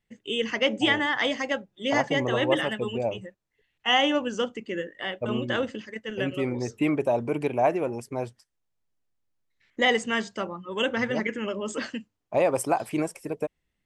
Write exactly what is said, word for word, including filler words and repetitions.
ايه الحاجات دي، انا اه، اي حاجه ليها حاجات فيها توابل الملغوصه انا بموت تحبيها. فيها. ايوه بالظبط كده، آه، طب بموت قوي في الحاجات اللي انت من ملغوصه. التيم بتاع البرجر العادي ولا السماشد؟ لا السماش طبعا، وبقولك بحب بجد؟ الحاجات الملغوصه. ايوه بس لا، في ناس كتير